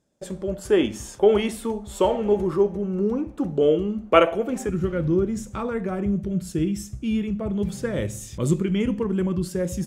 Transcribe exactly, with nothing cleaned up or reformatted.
um ponto seis. Com isso, só um novo jogo muito bom para convencer os jogadores a largarem um ponto seis e irem para o novo C S. Mas o primeiro problema do C S